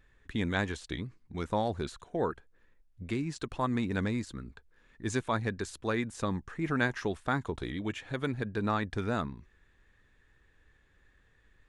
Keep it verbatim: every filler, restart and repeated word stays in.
He and Majesty, with all his court, gazed upon me in amazement, as if I had displayed some preternatural faculty which heaven had denied to them.